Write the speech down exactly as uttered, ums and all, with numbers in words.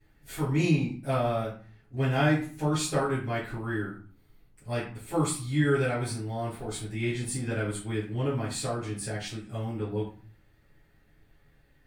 For me, uh, when I first started my career, like the first year that I was in law enforcement, the agency that I was with, one of my sergeants actually owned a local.